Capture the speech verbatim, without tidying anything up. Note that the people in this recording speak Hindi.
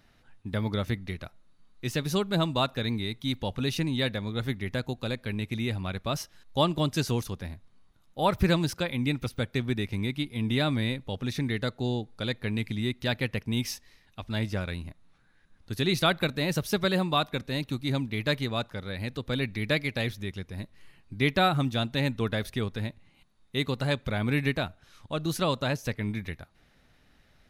Demographic data. इस एपिसोड में हम बात करेंगे कि पॉपुलेशन या डेमोग्राफिक डेटा को कलेक्ट करने के लिए हमारे पास कौन कौन से सोर्स होते हैं, और फिर हम इसका इंडियन पर्सपेक्टिव भी देखेंगे कि इंडिया में पॉपुलेशन डेटा को कलेक्ट करने के लिए क्या क्या टेक्निक्स अपनाई जा रही हैं। तो चलिए स्टार्ट करते हैं। सबसे पहले हम बात करते हैं, क्योंकि हम डेटा की बात कर रहे हैं तो पहले डेटा के टाइप्स देख लेते हैं। डेटा हम जानते हैं दो टाइप्स के होते हैं, एक होता है प्राइमरी डेटा और दूसरा होता है सेकेंडरी डेटा।